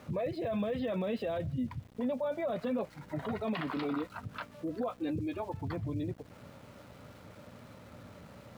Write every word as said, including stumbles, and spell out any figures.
Maisha maisha maisha aje. Nilikwambia wachanga kukua kama mtu mwenye. Kukua na nimetoka kuvepo niliko.